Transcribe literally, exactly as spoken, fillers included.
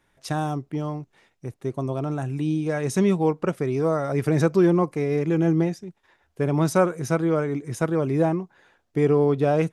Champions, este, cuando ganan las ligas. Ese es mi jugador preferido, a, a diferencia tuyo, ¿no? Que es Lionel Messi. Tenemos esa, esa, rival- esa rivalidad, ¿no? Pero ya es